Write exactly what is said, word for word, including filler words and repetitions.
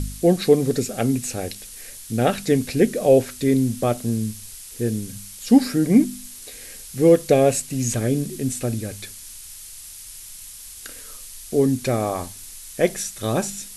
und schon wird es angezeigt. Nach dem Klick auf den Button Hinzufügen wird das Design installiert. Unter Extras